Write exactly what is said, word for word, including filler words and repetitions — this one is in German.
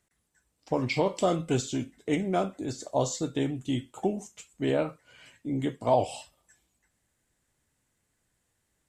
Von Schottland bis Südengland ist außerdem die Grooved Ware in Gebrauch.